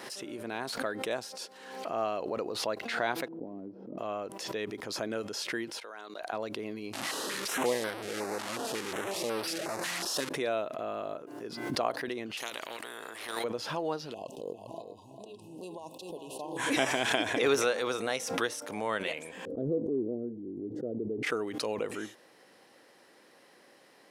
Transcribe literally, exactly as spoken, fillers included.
to even ask our guests uh, what it was like traffic-wise uh, today, because I know the streets around Allegheny Square were closed. Uh, Cynthia uh, is Doherty and Chad Elder are here with us. How was it out there? We walked pretty far. It was a it was a nice brisk morning. I hope we warned you. We tried to make sure we told every.